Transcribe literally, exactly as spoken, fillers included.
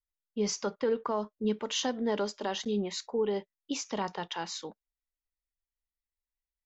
Jest to tylko niepotrzebne rozdrażnienie skóry i strata czasu.